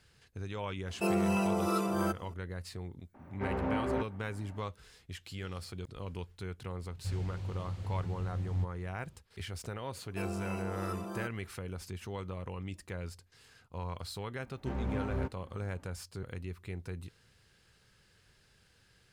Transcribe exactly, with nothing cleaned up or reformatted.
tehát egy á i es pé adat aggregáció megy be az adatbázisba, és kijön az, hogy az adott tranzakció mekkora karbonlábnyommal járt, és aztán az, hogy ezzel termékfejlesztés oldalról mit kezd a, a szolgáltató, igen, lehet, a, lehet ezt egyébként egy